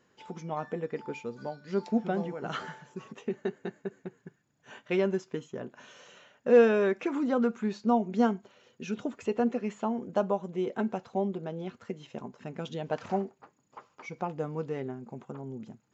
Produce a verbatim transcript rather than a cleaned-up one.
Il faut que je me rappelle de quelque chose. Bon, je coupe, hein, bon, du voilà. coup. Rien de spécial. Euh, que vous dire de plus? Non, bien. Je trouve que c'est intéressant d'aborder un patron de manière très différente. Enfin, quand je dis un patron, je parle d'un modèle, hein, comprenons-nous bien.